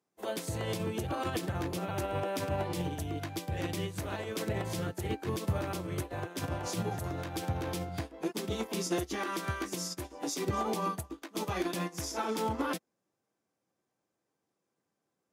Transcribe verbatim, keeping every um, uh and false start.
Say we all now money, and it's violence not take over with us. Smoke, we could give peace a chance. I see no war, no violence, Saloma.